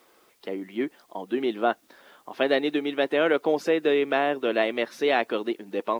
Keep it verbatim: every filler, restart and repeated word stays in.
qui a eu lieu en deux mille vingt. En fin d'année deux mille vingt et un, le Conseil des maires de la M R C a accordé une dépense